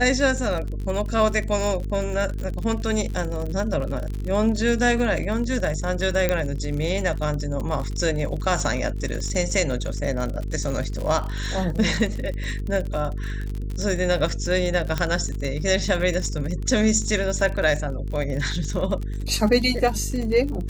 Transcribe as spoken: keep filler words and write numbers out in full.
最初はさ、なんかこの顔でこの、こんな、なんか本当に、あの、なんだろうな、よんじゅう代ぐらい、よんじゅう代、さんじゅう代ぐらいの地味な感じの、まあ普通にお母さんやってる先生の女性なんだって、その人は。うんうん。で、なんか、それでなんか普通になんか話してて、いきなり喋り出すとめっちゃミスチルの桜井さんの声になると、喋り出しでも